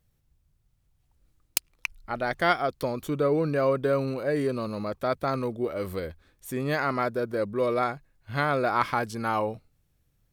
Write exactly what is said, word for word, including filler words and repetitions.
Aɖaka etɔ̃ tu ɖe wo nɔewo ɖe ŋu eye nɔnɔmetata nogo eve si nye amadede blɔ la hã le axadzi na wo.